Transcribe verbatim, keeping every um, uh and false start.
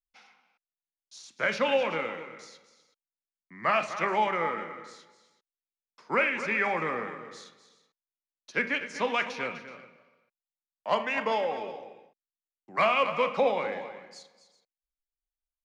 Special Orders. Master Orders. Crazy Orders. Ticket Selection. Amiibo. Grab the coins.